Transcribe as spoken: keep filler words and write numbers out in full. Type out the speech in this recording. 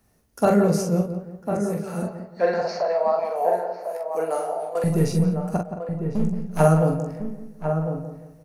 카를로스 카스가 열여섯 살의 왕위로 올라 어머니 대신 아라곤 아라곤